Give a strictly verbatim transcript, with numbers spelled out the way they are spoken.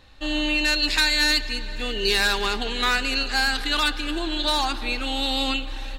من الحياة الدنيا وهم عن الآخرة هم غافلون